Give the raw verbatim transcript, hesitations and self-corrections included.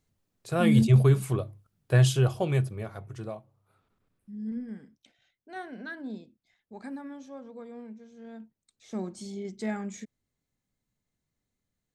相当于已经嗯恢复了，但是后面怎么样还不知道。嗯，那那你，我看他们说，如果用就是手机这样去。